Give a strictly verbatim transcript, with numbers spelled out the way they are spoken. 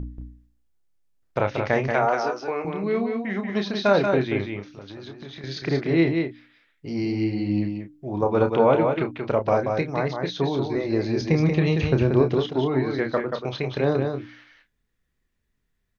para ficar em casa quando eu julgo necessário, por exemplo. Às vezes eu preciso escrever e o laboratório que eu trabalho tem mais pessoas, né? E às vezes tem muita gente fazendo outras coisas e acaba desconcentrando.